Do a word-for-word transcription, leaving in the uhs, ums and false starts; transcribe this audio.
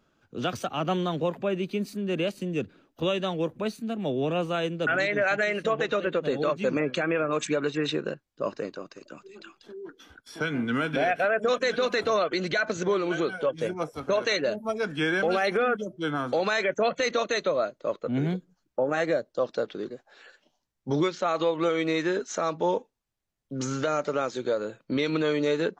Жақсы, адамдан қорықпайды екенсіңдер, я сендер Құдайдан қорықпайсыңдар ма? Ораза айында. Ana endi, ana endi to'xtay, to'xtay, to'xtay, to'xtay. Men kamerani ochib gaplashish edi. To'xtay, to'xtay, to'xtay, to'xtay. Sen nima deyapsan? Qara, to'xtay, to'xtay, to'xtay. Endi gapingizni bo'lib uzr, to'xtay. To'xtaylar. Oh my god. Oh my god, to'xtay, to'xtay, to'xtay. To'xtab turinglar. Oh my god, to'xtab turinglar. Bugun Sado bilan o'ynaydi, Sampo bizdan atidan so'kadi. Men bilan o'ynaydi,